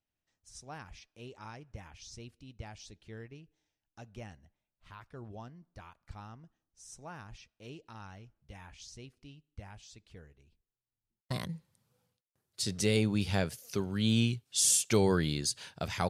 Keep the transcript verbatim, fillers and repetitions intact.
slash AI dash safety dash security. Again, HackerOne.com slash AI dash safety dash security. Today we have three stories of how